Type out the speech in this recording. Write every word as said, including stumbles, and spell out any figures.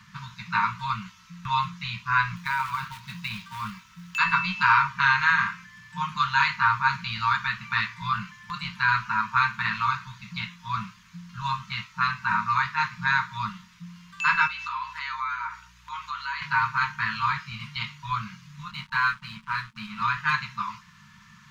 ระบบสิบสามคนรวม สี่พันเก้าร้อยหกสิบสี่ คนอันดับที่สามฮาน่าคนกดไลค์ สามพันสี่ร้อยแปดสิบแปด คนผู้ติดตาม สามพันแปดร้อยหกสิบเจ็ด คนรวม เจ็ดพันสามร้อยห้าสิบห้า คนอันดับที่สองแพรวาคนกดไลค์ สามพันแปดร้อยสี่สิบเจ็ด คนผู้ติดตาม สี่พันสี่ร้อยห้าสิบสอง